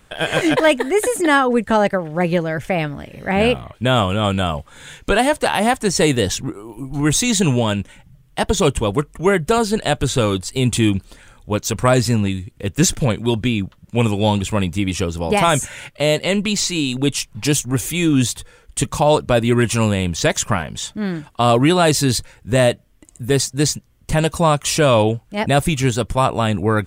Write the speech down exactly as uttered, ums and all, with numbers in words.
Like, this is not what we'd call like a regular family, right? No, no, no, no. But I have to, I have to say this: we're season one, episode twelve. We're we're a dozen episodes into what surprisingly at this point will be one of the longest running T V shows of all yes. time, and N B C, which just refused to call it by the original name, Sex Crimes, mm. uh, realizes that this this ten o'clock show yep. now features a plot line where